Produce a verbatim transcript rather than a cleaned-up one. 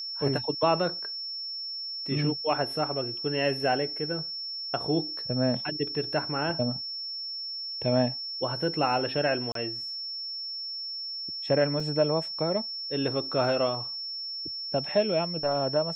قول لي. هتاخد بعضك تشوف امم. واحد صاحبك يكون يعز عليك كده، اخوك، تمام. حد بترتاح معاه، تمام. تمام. وهتطلع على شارع المعز شارع المعز ده اللي هو في القاهرة؟ اللي في القاهرة. طب حلو يا عم، ده ده